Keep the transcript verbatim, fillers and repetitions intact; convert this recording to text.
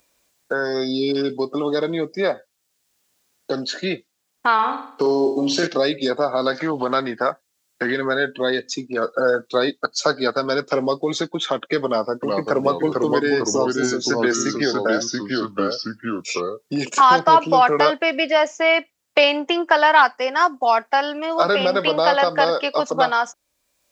ये बोतल वगैरह नहीं होती है कंच की, हाँ तो उनसे ट्राई किया था, हालांकि वो बना नहीं था, लेकिन मैंने ट्राई अच्छी किया ट्राई अच्छा किया था। मैंने थर्माकोल से कुछ हटके बना था, क्योंकि थर्माकोल तो मेरे हिसाब से सबसे बेसिक ही होता है। हाँ तो आप बॉटल पे भी जैसे पेंटिंग कलर आते हैं ना बॉटल में, वो पेंटिंग कलर करके कुछ बना